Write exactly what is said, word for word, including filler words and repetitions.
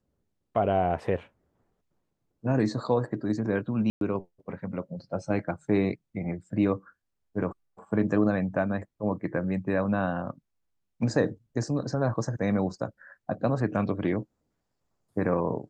para hacer. Claro, y esos hobbies que tú dices, leerte un libro, por ejemplo, con tu taza de café en el frío, pero frente a una ventana, es como que también te da una, no sé, es una, es una de las cosas que también me gusta. Acá no hace tanto frío, pero